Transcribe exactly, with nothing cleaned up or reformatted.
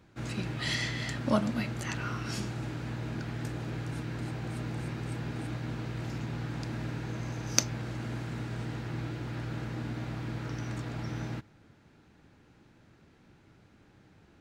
If you want to wipe that off.